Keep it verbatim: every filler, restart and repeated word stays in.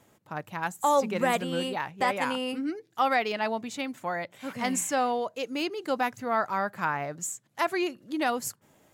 podcasts Already? to get into the mood. Yeah, yeah, Bethany? yeah. Mm-hmm. Already, and I won't be shamed for it. Okay. And so it made me go back through our archives. Every, you know,